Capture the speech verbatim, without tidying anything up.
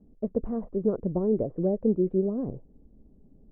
If the past is not to bind us, where can duty lie?